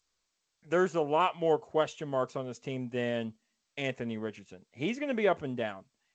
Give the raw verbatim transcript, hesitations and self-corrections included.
there's a lot more question marks on this team than Anthony Richardson. He's going to be up and down.